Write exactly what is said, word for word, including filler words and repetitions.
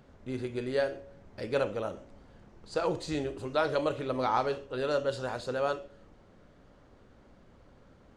dhiirigeliyaan ay garab galaan saa ogtiin suldaanka markii la magacaabay dhalinyarada beesha Reexan Saleebaan